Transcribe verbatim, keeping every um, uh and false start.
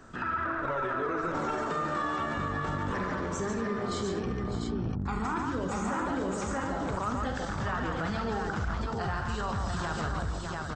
Radio Radio Banja Luka, Radio Jablano.